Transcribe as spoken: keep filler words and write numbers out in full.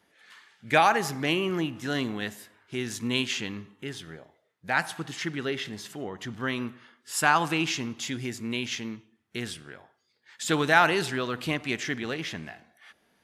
God is mainly dealing with his nation, Israel. That's what the tribulation is for, to bring salvation to his nation, Israel. So without Israel, there can't be a tribulation then.